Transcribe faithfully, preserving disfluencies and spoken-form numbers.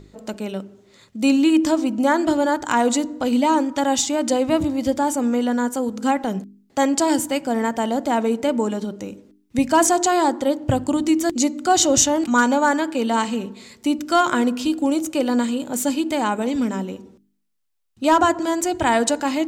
केलं. दिल्ली इथं विज्ञान भवनात आयोजित पहिल्या आंतरराष्ट्रीय जैवविविधता संमेलनाचं उद्घाटन त्यांच्या हस्ते करण्यात आलं. त्यावेळी ते बोलत होते. विकासाच्या यात्रेत प्रकृतीचं जितकं शोषण मानवानं केलं आहे तितकं आणखी कुणीच केलं नाही असंही ते यावेळी म्हणाले. या बातम्यांचे प्रायोजक आहेत